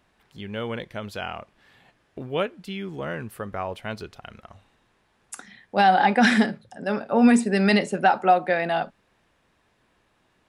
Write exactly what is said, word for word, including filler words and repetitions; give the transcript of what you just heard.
you know when it comes out. What do you learn from bowel transit time, though? Well, I got almost within minutes of that blog going up,